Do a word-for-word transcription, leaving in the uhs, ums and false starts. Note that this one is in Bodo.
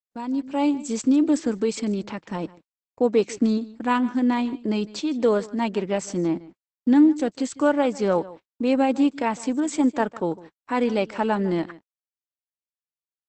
बानिफ्राय जिस्नि बोसोर बैसोनि थाखाय क'भेक्सनि रां होनाय नैथि द'ज नागिरगासिनो। नों छट्टिसगड़ रायजोआव बेबायदि गासिबो सेन्टारखौ फारिलाइ खालामनो